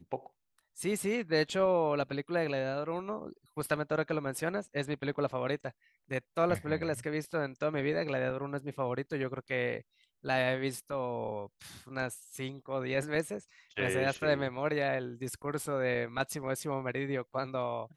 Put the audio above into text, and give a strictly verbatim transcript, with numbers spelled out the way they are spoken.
un poco. Sí, sí, de hecho, la película de Gladiador uno, justamente ahora que lo mencionas, es mi película favorita. De todas las películas Ujú. que he visto en toda mi vida, Gladiador uno es mi favorito. Yo creo que la he visto pf, unas cinco o diez veces. Me sé Sí, hasta de sí. memoria el discurso de Máximo Décimo Meridio cuando